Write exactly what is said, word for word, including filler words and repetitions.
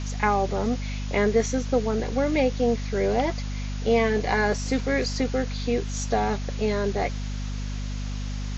album, and this is the one that we're making through it, and uh, super super cute stuff, and uh,